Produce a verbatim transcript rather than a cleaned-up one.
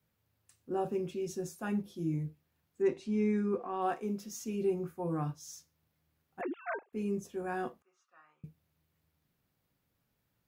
Loving Jesus, thank you that you are interceding for us and have been throughout this day.